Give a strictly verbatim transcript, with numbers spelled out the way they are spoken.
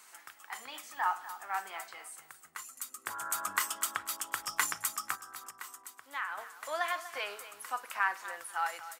and neaten up around the edges. Now, all I have to do is pop a candle inside.